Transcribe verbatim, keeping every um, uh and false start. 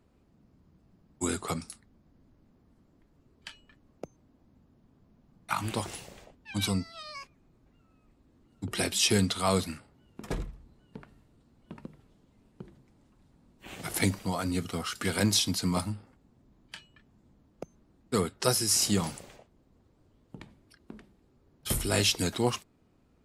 Welcome. Wir haben doch unseren... Du bleibst schön draußen. Er fängt nur an, hier wieder Spirenzchen zu machen. So, das ist hier. Das Fleisch schnell durch.